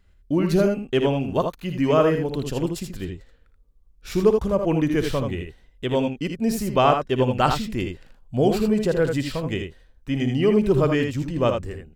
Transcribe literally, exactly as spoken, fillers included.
উলঝন এবং ওয়াক্ত কি দিওয়ারের মতো চলচ্চিত্রে সুলক্ষণা পণ্ডিতের সঙ্গে এবং ইতনি সি বাত এবং দাসীতে মৌসুমী চ্যাটার্জির সঙ্গে তিনি নিয়মিতভাবে জুটি বাঁধতেন।